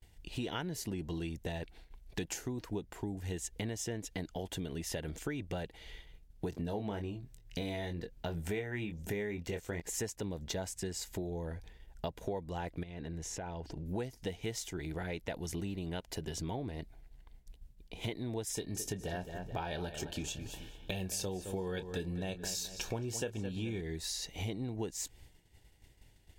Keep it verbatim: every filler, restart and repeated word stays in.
He honestly believed that the truth would prove his innocence and ultimately set him free, but with no money and a very, very different system of justice for a poor black man in the South, with the history, right, that was leading up to this moment, Hinton was sentenced to death by electrocution. And so for the next twenty-seven years, Hinton would